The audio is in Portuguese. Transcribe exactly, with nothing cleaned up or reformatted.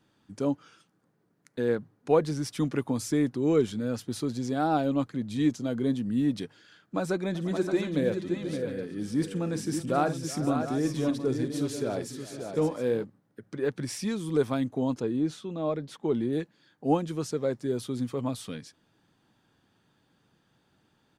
Então, é, pode existir um preconceito hoje, né? As pessoas dizem, ah, eu não acredito na grande mídia. Mas a grande mídia tem método. Tem método. Existe uma necessidade de se manter diante das redes sociais. Então, é, é preciso levar em conta isso na hora de escolher onde você vai ter as suas informações.